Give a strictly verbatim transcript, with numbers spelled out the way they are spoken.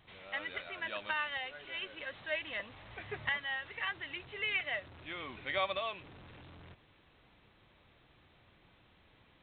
Ja, en we ja, zitten hier met jammer. een paar uh, crazy Australians. En uh, we gaan ze een liedje leren. Joe, daar gaan we dan.